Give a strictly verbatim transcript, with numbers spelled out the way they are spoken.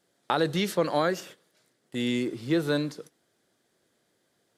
Alle die von euch, die hier sind